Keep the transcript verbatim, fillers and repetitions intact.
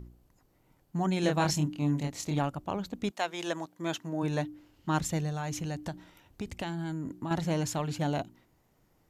monille varsinkin tietysti jalkapallosta pitäville, mutta myös muille marseillelaisille, että pitkäänhän Marseillessa oli siellä